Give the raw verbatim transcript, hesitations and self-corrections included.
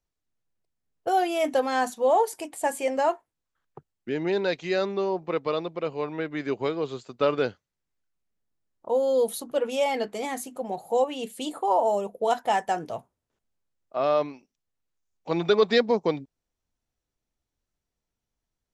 Todo bien, Tomás. ¿Vos qué estás haciendo? Bien, bien, aquí ando preparando para jugarme videojuegos esta tarde. Uf, súper bien. ¿Lo tenés así como hobby fijo o lo jugás cada tanto? Am, Cuando tengo tiempo, cuando